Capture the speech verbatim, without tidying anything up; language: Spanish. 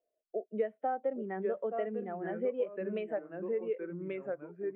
ya estaba terminando ya o terminaba una serie, me sacó una serie, me sacó